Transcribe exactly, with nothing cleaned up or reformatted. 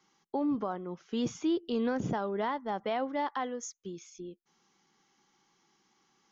Un bon ofici i no s'haurà de beure a l'hospici.